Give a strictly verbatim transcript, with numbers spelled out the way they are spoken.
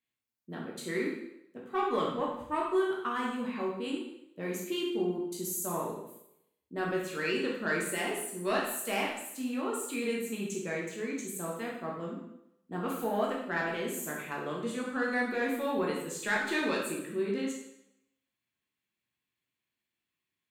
Number two, the problem. What problem are you helping those people to solve? Number three, the process. What steps do your students need to go through to solve their problem? Number four, the parameters. So how long does your program go for? What is the structure? What's included?